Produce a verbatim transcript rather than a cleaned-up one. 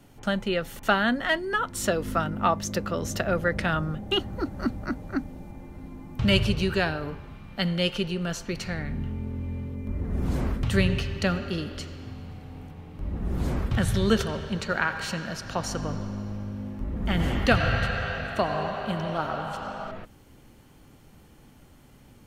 Plenty of fun and not so fun obstacles to overcome. Naked you go, and naked you must return. Drink, don't eat. As little interaction as possible. And don't fall in love.